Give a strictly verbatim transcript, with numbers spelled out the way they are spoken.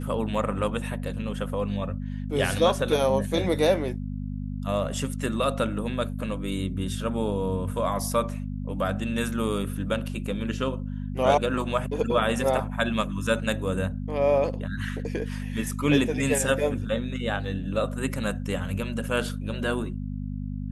في اول مره، اللي هو بيضحك كأنه شاف اول مره. يعني بالظبط، هو مثلا الفيلم جامد. اه شفت اللقطه اللي هم كانوا بي بيشربوا فوق على السطح، وبعدين نزلوا في البنك يكملوا شغل، اه. فقال لهم واحد اللي هو عايز يفتح اه. محل مخبوزات نجوى ده اه. يعني. مسكوا الحتة دي الاتنين كانت سف، جامدة. فاهمني؟ يعني اللقطه دي كانت يعني جامده فشخ، جامده قوي.